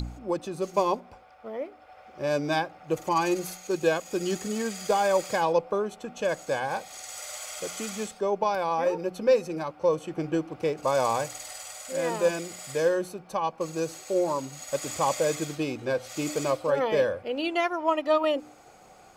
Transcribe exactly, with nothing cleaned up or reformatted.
which is a bump. Right. And that defines the depth, and you can use dial calipers to check that. But you just go by eye, yep. and it's amazing how close you can duplicate by eye. Yeah. And then there's the top of this form at the top edge of the bead, and that's deep enough right, right there. And you never want to go in